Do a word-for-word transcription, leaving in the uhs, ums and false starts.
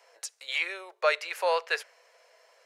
You, by default, this